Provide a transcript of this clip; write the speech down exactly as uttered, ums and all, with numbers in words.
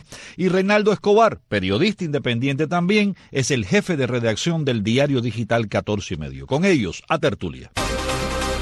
Y Reinaldo Escobar, periodista independiente también, es el jefe de redacción del diario digital catorce y medio. Con ellos, a tertulia.